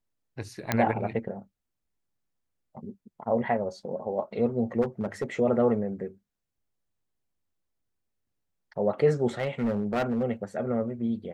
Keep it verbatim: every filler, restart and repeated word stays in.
بس انا لا على بن... فكره، هقول حاجه بس، هو هو يورجن كلوب ما كسبش ولا دوري من بيب. هو كسبه صحيح من بايرن ميونخ بس قبل ما بيب يجي.